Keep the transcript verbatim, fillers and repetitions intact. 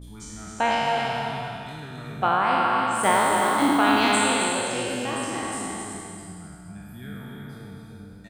Buy, sell, and finance real estate investments.